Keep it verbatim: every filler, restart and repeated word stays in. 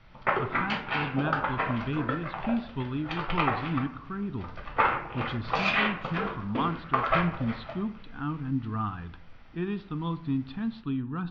A fat, phlegmatic-looking baby is peacefully reposing in a cradle, which is simply half a monster pumpkin scooped out and dried. It is the most intensely restful